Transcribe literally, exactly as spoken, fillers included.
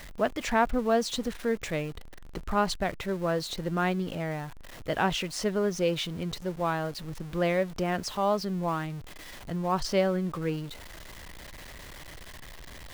What the trapper was to the fur trade, the prospector was to the mining era that ushered civilization into the wilds with a blare of dance halls and wine and wassail and greed.